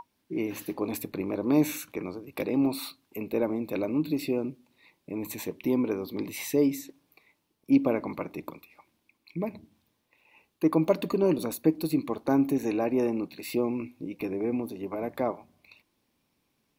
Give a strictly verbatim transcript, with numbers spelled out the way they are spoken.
este, con este primer mes que nos dedicaremos enteramente a la nutrición en este septiembre de dos mil dieciséis y para compartir contigo. Bueno, te comparto que uno de los aspectos importantes del área de nutrición y que debemos de llevar a cabo